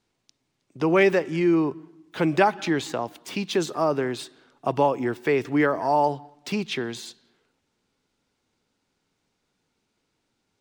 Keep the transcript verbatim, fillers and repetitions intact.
The way that you conduct yourself teaches others about your faith. We are all teachers.